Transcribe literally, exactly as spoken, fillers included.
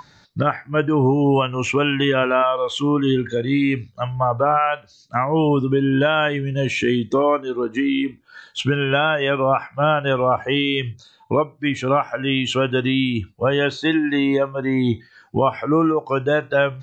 नहमदुहु व नुसल्ली अला रसूलिल करीम अम्मा बाद अऊज़ु बिल्लाहि मिनश शैतानिर रजीम बिस्मिल्लाहिर रहमानिर रहीम रब्बि इश्रह ली सदरी व यस्सिर ली अमरी वहलुल उक़दतम